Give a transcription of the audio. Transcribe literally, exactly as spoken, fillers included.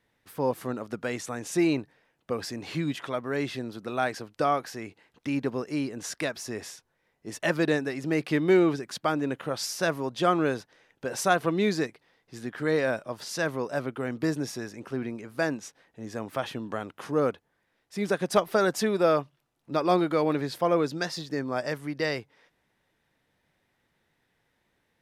forefront of the bassline scene, boasting huge collaborations with the likes of Darksea, D E E and Skepsis. It's evident that he's making moves, expanding across several genres, but aside from music, he's the creator of several ever-growing businesses, including events and his own fashion brand, Crud. Seems like a top fella too, though. Not long ago, one of his followers messaged him like every day,